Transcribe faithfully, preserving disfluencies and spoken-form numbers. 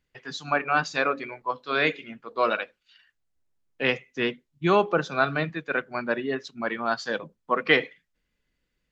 Este submarino de acero tiene un costo de quinientos dólares. Este, yo personalmente te recomendaría el submarino de acero. ¿Por qué?